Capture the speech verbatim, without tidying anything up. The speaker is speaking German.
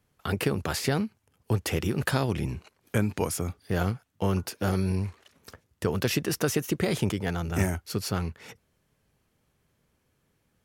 Anke und Bastian und Teddy und Caroline. Endbosse. Ja, und ähm, der Unterschied ist, dass jetzt die Pärchen gegeneinander ja. sozusagen.